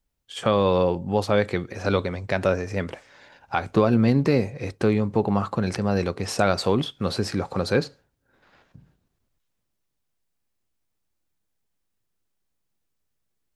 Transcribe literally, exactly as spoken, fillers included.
Yo, vos sabés que es algo que me encanta desde siempre. Actualmente estoy un poco más con el tema de lo que es Saga Souls. No sé si los conoces.